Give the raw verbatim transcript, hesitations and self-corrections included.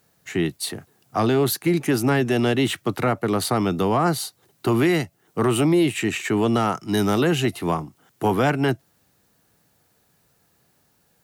вчиться. Але оскільки знайдена річ потрапила саме до вас, то ви, розуміючи, що вона не належить вам, повернете